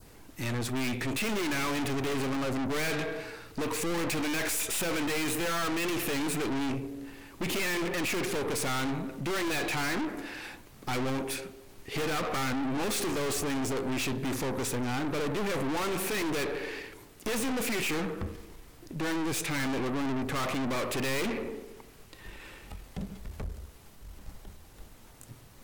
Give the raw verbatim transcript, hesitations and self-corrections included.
And as we continue now into the days of unleavened bread, look forward to the next seven days, there are many things that we, we can and should focus on during that time. I won't hit up on most of those things that we should be focusing on, but I do have one thing that is in the future during this time that we're going to be talking about today.